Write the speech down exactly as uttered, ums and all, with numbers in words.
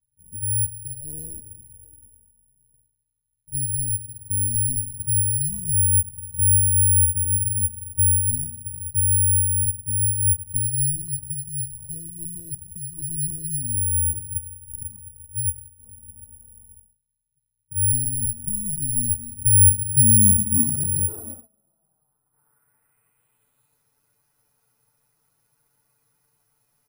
One part who had school this time and was spending in bed with COVID, staying away from my family to be time enough to get a handle on this. But I came to this conclusion.